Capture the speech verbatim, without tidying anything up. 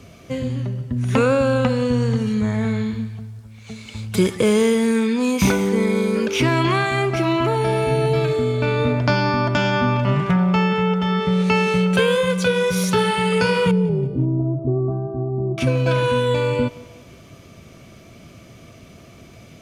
Never amount to anything. Come on, come on. They're just like, come on.